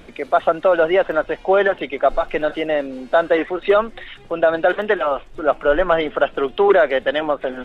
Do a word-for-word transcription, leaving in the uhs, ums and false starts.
que pasan todos los días en las escuelas y que capaz que no tienen tanta difusión, fundamentalmente los, los problemas de infraestructura que tenemos en